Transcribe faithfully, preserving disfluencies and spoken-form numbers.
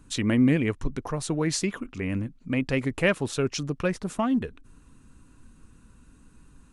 She may merely have put the cross away secretly, and it may take a careful search of the place to find it.